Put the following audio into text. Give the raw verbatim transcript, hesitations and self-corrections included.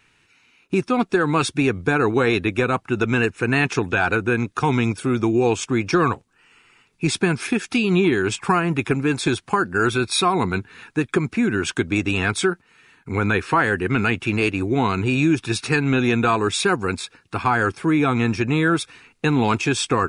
He thought there must be a better way to get up-to-the-minute financial data than combing through the Wall Street Journal. He spent fifteen years trying to convince his partners at Salomon that computers could be the answer. When they fired him in nineteen eighty-one, he used his ten million dollars severance to hire three young engineers and launch his startup.